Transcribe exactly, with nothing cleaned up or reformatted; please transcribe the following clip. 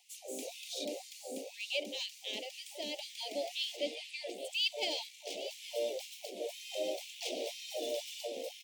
Bring it up out of the saddle, level eight. This is your steep hill.